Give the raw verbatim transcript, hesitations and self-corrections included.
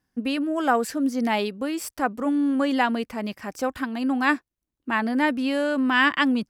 बे म'लआव सोमजिनाय बै सिथाबब्रुं मैला मैथानि खाथियाव थांनाय नङा, मानोना बेयो मा आं मिथिया।